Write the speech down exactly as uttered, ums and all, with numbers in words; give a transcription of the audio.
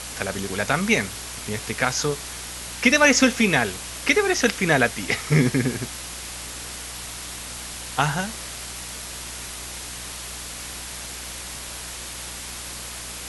a la película también. En este caso, ¿qué te pareció el final? ¿Qué te pareció el final a ti? Ajá.